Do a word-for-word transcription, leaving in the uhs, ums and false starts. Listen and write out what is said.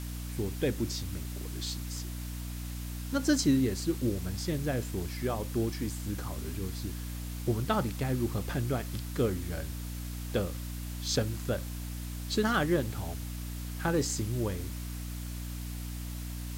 所对不起美国的事情。那这其实也是我们现在所需要多去思考的，就是我们到底该如何判断一个人的身份，是他的认同，他的行为，